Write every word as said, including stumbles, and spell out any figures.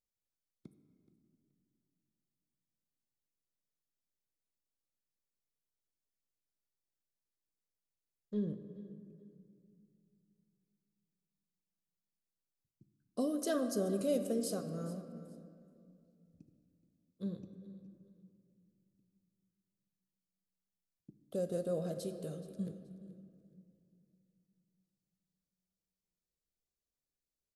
嗯，哦，这样子哦，你可以分享吗？嗯，对对对，我还记得。嗯